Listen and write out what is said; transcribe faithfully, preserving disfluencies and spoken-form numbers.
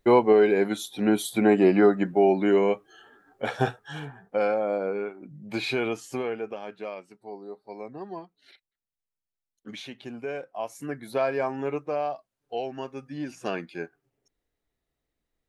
böyle ev üstüne üstüne geliyor gibi oluyor. Eee, dışarısı böyle daha cazip oluyor falan ama bir şekilde aslında güzel yanları da olmadı değil sanki.